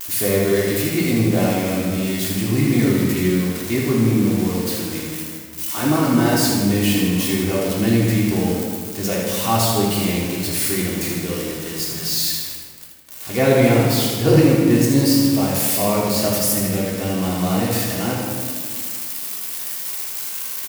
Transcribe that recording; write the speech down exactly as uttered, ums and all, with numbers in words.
Say, Rick, if you get any value out of these, would you leave me a review? It would mean the world to me. I'm on a massive mission to help as many people as I possibly can get to freedom through building a business. I gotta be honest, building a business is by far the toughest thing I've ever done in my life, and I've